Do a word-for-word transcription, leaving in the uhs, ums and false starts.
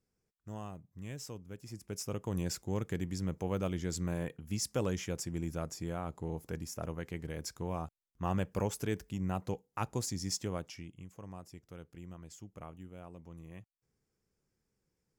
No a dnes o dvetisícpäťsto rokov neskôr, kedy by sme povedali, že sme vyspelejšia civilizácia ako vtedy staroveké Grécko a máme prostriedky na to, ako si zisťovať, či informácie, ktoré príjmame, sú pravdivé alebo nie,